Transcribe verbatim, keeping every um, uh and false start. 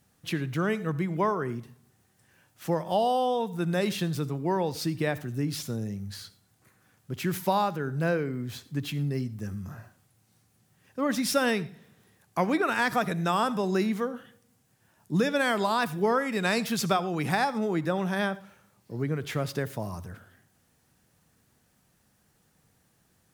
you to drink nor be worried, for all the nations of the world seek after these things, but your Father knows that you need them. In other words, he's saying, are we going to act like a non-believer, living our life worried and anxious about what we have and what we don't have, or are we going to trust our Father?